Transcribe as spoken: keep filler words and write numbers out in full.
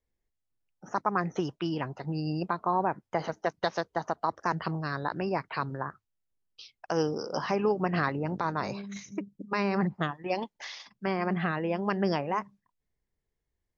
สักประมาณสี่ปีหลังจากนี้ปาก็แบบจะจะจะจะจะจะสต็อปการทำงานละไม่อยากทำละเออให้ลูกมันหาเลี้ยงปาหน่อย อืมแม่มันหาเลี้ยงแม่มันหาเลี้ยงมันเหนื่อยละ